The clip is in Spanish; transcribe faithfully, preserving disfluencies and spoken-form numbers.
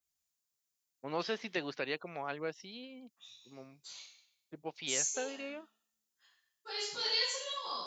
O no sé si te gustaría como algo así, como un tipo fiesta, diría yo. Pues podría hacerlo